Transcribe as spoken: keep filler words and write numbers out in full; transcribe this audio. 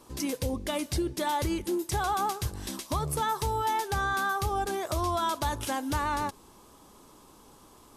Di o ka ithuta dintho ho tswa ho wena hore o a batlana